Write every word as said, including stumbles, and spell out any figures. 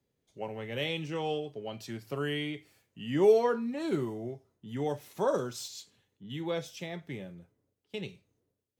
One Winged Angel, the one, two, three. Your new, your first U S champion, Kenny.